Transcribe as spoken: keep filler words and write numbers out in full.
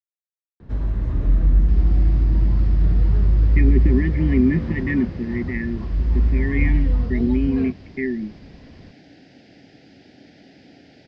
It was originally misidentified as Fusarium graminearum.